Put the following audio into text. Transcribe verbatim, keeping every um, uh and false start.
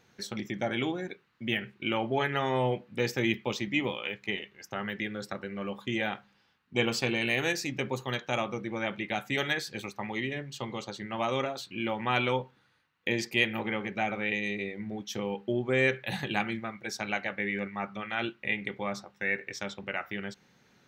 solicitar el Uber. Bien, lo bueno de este dispositivo es que está metiendo esta tecnología de los L L Ms y te puedes conectar a otro tipo de aplicaciones. Eso está muy bien, son cosas innovadoras. Lo malo es que no creo que tarde mucho Uber, la misma empresa en la que ha pedido el McDonald's, en que puedas hacer esas operaciones.